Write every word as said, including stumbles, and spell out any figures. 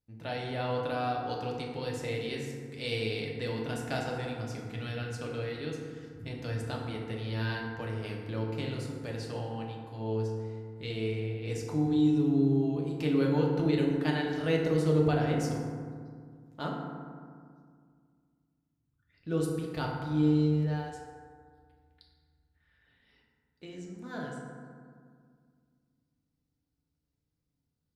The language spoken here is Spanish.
traía otra, otro tipo de series eh, de otras casas de animación que no eran solo ellos. Entonces también tenían, por ejemplo, que los Supersónicos, eh, Scooby-Doo, y que luego tuvieron un canal retro solo para eso. ¿Ah? Los Picapiedras. Es más,